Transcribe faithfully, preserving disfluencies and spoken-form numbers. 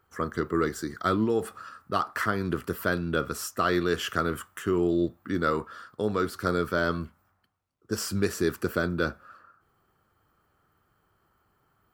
Franco Baresi. I love that kind of defender, the stylish, kind of cool, you know, almost kind of um, dismissive defender.